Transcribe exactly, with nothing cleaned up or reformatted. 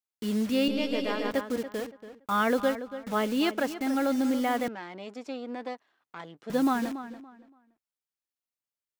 ഇന്ത്യയിലെ ഗതാഗതക്കുരുക്ക് ആളുകൾ വലിയ പ്രശ്നങ്ങളൊന്നുമില്ലാതെ മാനേജ് ചെയ്യുന്നത് അത്ഭുതമാണ്.